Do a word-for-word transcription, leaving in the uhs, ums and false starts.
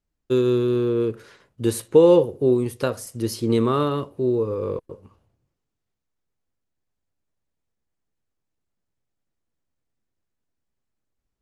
de, de sport ou une star de cinéma ou euh,